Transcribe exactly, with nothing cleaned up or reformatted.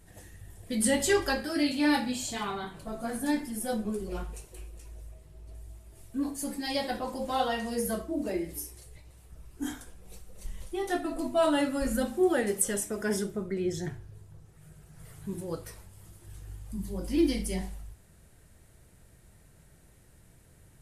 Пиджачок, который я обещала показать и забыла. Ну, собственно, я-то покупала его из-за пуговиц. Я-то покупала его из-за пуговиц. Сейчас покажу поближе. Вот. Вот, видите?